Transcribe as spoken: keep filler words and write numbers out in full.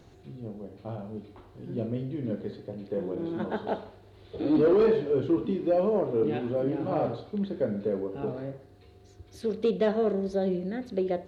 Ja, ouais. Ah oui, il y a même d'une que se canteu les noces. Jo és sortit d'ahor, us ahimats. Com se canteu? Ah, ouais. Sortit d'ahor, us ahimats, beirat